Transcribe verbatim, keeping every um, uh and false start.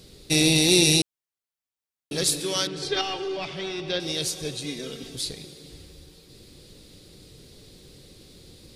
لست أنسى وحيدا يستجير الحسين.